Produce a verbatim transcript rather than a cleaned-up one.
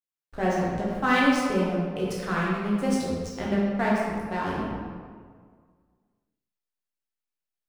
Present, the finest thing of its kind in existence, and of priceless value.